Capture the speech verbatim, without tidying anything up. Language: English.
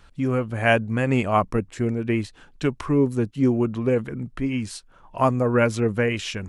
You have had many opportunities to prove that you would live in peace on the reservation.